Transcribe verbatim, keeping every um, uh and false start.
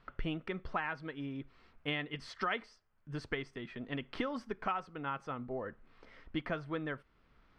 pink and plasma-y, and it strikes the space station, and it kills the cosmonauts on board, because when they're